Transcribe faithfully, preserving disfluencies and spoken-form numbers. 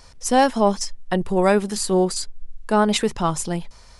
Serve hot and pour over the sauce. Garnish with parsley.